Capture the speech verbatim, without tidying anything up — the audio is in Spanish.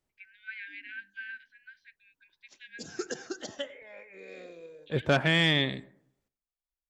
Estás en,